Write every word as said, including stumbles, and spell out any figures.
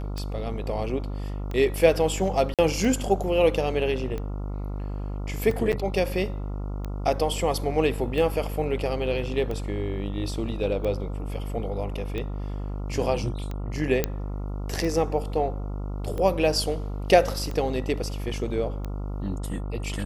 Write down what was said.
C'est pas grave, mais t'en rajoutes. Et fais attention à bien juste recouvrir le caramel régilet. Tu fais couler ton café. Attention, à ce moment-là, il faut bien faire fondre le caramel régilet parce qu'il est solide à la base, donc il faut le faire fondre dans le café. Tu rajoutes du lait. Très important, trois glaçons. quatre si t'es en été parce qu'il fait chaud dehors. Okay. Et tu te